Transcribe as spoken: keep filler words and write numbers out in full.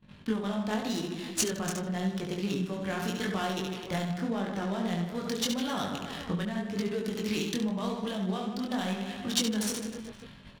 sepuluh malam tadi selepas memenangi kategori infografik terbaik dan kewartawanan foto cemerlang. Pemenang kedua-dua kategori itu membawa pulang wang tunai berjumlah